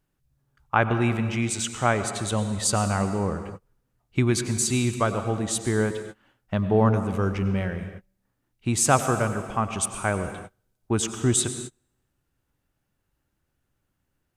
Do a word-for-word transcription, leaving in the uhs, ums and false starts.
I believe in Jesus Christ, his only Son, our Lord. He was conceived by the Holy Spirit and born of the Virgin Mary. He suffered under Pontius Pilate, was crucified,